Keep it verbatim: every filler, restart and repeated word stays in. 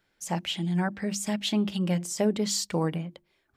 perception, and our perception can get so distorted.